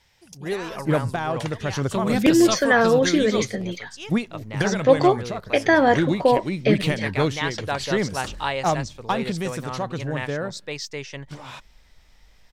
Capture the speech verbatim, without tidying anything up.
you know, bow to the pressure of the commons. でもその青し上にしたんでいいか。Tampoco estaba bajo we we can't negotiate with extremists. Um, I'm convinced if the truckers weren't there.